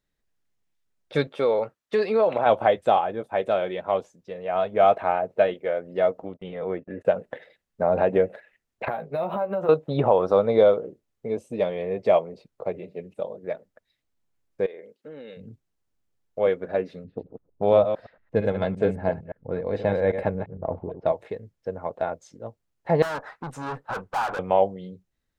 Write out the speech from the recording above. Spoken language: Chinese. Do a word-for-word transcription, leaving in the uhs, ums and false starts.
就就就是因为我们还有拍照啊，就拍照有点耗时间，然后又要他在一个比较固定的位置上，然后他就他，然后他那时候低吼的时候，那个那个饲养员就叫我们快点先走，这样。对，嗯，我也不太清楚，不过真的蛮震撼的。我我现在在看那老虎的照片，真的好大只哦，它像一只很大的猫咪。